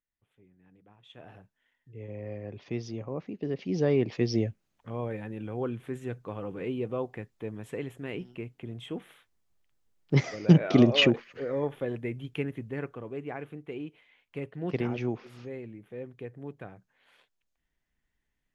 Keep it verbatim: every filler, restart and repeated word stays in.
حرفيا يعني بعشقها. يا الفيزياء، هو في في في زي الفيزياء. اه يعني اللي هو الفيزياء الكهربائية بقى، وكانت مسائل اسمها ايه، ك- كلينشوف ولا اه اه كلينشوف. اه فدي دي كانت الدايرة الكهربائية دي، عارف انت ايه، كانت متعة كرنجوف. بالنسبة لي، فاهم، كانت متعة.